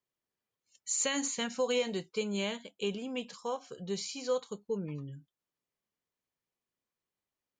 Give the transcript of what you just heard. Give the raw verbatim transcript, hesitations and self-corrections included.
Saint-Symphorien-de-Thénières est limitrophe de six autres communes.